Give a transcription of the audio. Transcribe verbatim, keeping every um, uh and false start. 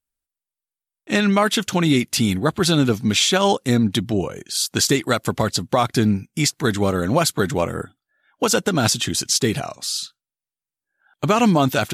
In March of twenty eighteen, Representative Michelle M. Du Bois, the state rep for parts of Brockton, East Bridgewater, and West Bridgewater, was at the Massachusetts State House. About a month after